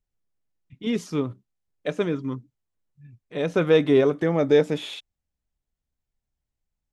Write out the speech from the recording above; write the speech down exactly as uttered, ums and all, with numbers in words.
Isso, essa mesmo. Essa V E G aí, ela tem uma dessas.